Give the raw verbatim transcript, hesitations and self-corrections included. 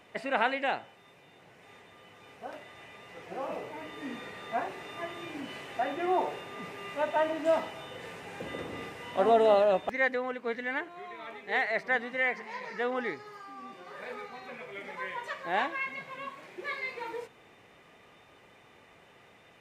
Sudah Halida? अरू अरू पतिर देऊ बोली कहते ना ए एक्स्ट्रा दुईटा देऊ बोली हैं